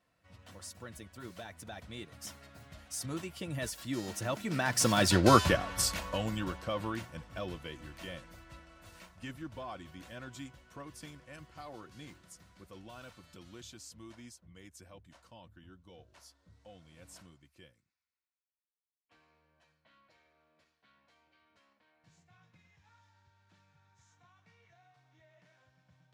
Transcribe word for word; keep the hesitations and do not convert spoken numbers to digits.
or sprinting through back-to-back meetings, Smoothie King has fuel to help you maximize your workouts, own your recovery, and elevate your game. Give your body the energy, protein, and power it needs with a lineup of delicious smoothies made to help you conquer your goals. Only at Smoothie King.